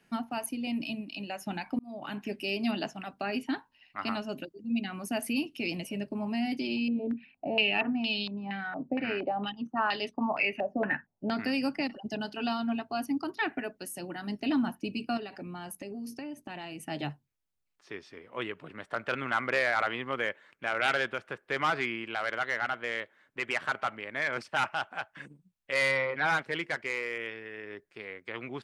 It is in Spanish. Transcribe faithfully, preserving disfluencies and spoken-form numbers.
más fácil en, en, en la zona como antioqueña o en la zona paisa, que Ajá. nosotros denominamos así, que viene siendo como Medellín, eh, Armenia, Mm, Pereira, Manizales, como esa zona. No te mm. digo que de pronto en otro lado no la puedas encontrar, pero pues seguramente la más típica o la que más te guste estará esa allá. Sí, sí. Oye, pues me está entrando un hambre ahora mismo de, de hablar de todos estos temas y la verdad que ganas de, de viajar también, ¿eh? O sea, eh, nada, Angélica, que, que, que un gusto.